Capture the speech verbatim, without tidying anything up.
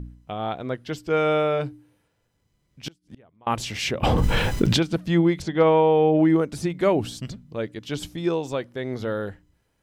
Uh, and like just a, just yeah, monster show. Just a few weeks ago, we went to see Ghost. Mm-hmm. Like it just feels like things are